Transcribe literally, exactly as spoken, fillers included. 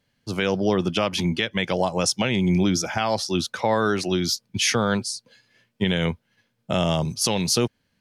available, or the jobs you can get make a lot less money, and you can lose the house, lose cars, lose insurance, you know, um, so on and so forth.